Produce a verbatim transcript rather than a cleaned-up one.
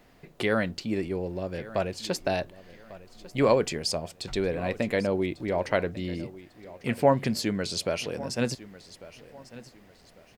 guarantee that you will love it, but it's just that you owe it to yourself to do it. And I think I know we, we all try to be informed consumers, especially in this. And it's